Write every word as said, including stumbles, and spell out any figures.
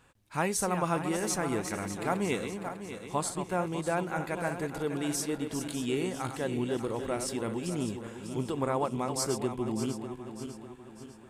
Hai, salam bahagia, saya Karami Kamil. Hospital Medan Angkatan Tentera Malaysia di Turkiye akan mula beroperasi Rabu ini untuk merawat mangsa gempa bumi